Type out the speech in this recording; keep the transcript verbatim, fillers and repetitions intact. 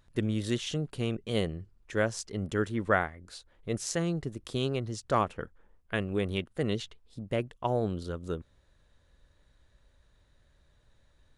The musician came in, dressed in dirty rags, and sang to the king and his daughter, and when he had finished, he begged alms of them.